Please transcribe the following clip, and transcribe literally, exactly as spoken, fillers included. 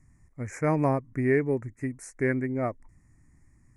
I shall not be able to keep standing up.